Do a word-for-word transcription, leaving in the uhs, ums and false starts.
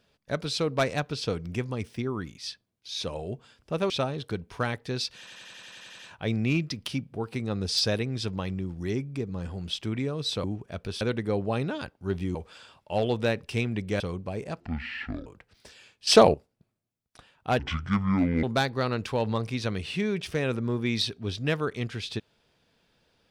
episode by episode and give my theories. So, thought that was size, good practice. I need to keep working on the settings of my new rig in my home studio, so episode to go, why not review? All of that came together episode by episode. So, uh, to give you a little background on twelve Monkeys, I'm a huge fan of the movies, was never interested